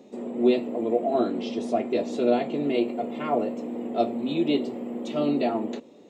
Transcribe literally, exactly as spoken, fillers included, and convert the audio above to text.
with a little orange, just like this, so that I can make a palette of muted, toned down